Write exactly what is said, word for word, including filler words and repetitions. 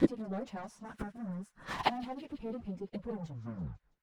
to take a large house not far from ours, and I had it repaired and painted and put in some